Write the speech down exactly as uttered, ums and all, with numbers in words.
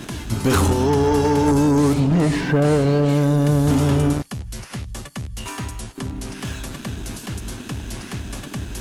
به خود نشست